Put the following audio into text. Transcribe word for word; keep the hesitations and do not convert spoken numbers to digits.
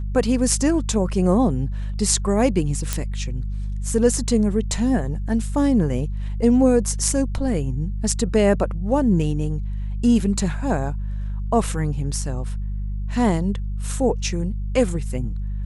But he was still talking on, describing his affection, soliciting a return, and finally, in words so plain as to bear but one meaning, even to her, offering himself, hand, fortune, everything,